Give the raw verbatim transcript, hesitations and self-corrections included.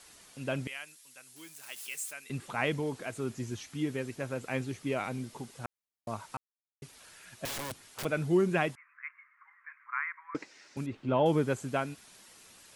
Und dann werden, und dann holen sie halt gestern in Freiburg, also dieses Spiel, wer sich das als Einzelspieler angeguckt hat, oh, äh, aber dann holen sie halt in Freiburg und ich glaube, dass sie dann